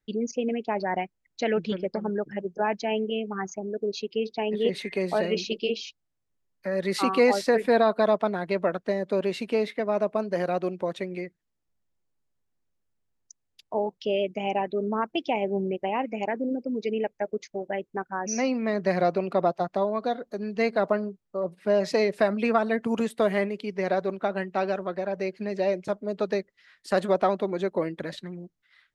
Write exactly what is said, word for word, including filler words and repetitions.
Experience लेने में क्या जा रहा है। चलो ठीक है, तो बिल्कुल। हम लोग हरिद्वार जाएंगे, वहां से हम लोग ऋषिकेश जाएंगे। ऋषिकेश और जाएंगे। ऋषिकेश, अ, हाँ ऋषिकेश और से फिर, फिर अगर अपन आगे बढ़ते हैं तो ऋषिकेश के बाद अपन देहरादून पहुंचेंगे। ओके देहरादून, वहां पे क्या है घूमने का यार? देहरादून में तो मुझे नहीं लगता कुछ होगा इतना खास। नहीं, मैं देहरादून का बताता हूँ। अगर देख अपन अ, वैसे फैमिली वाले टूरिस्ट तो है नहीं कि देहरादून का घंटाघर वगैरह देखने जाए। इन सब में तो देख, सच बताऊं तो मुझे कोई इंटरेस्ट नहीं है।